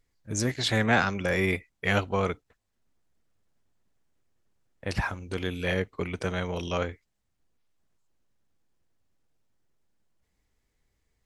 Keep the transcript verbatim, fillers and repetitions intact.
ازيك يا شيماء؟ عاملة ايه؟ ايه اخبارك؟ الحمد لله كله تمام والله.